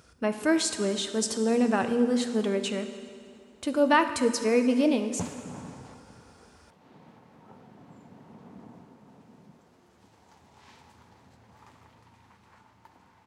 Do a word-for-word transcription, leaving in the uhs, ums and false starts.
My first wish was to learn about English literature, to go back to its very beginnings.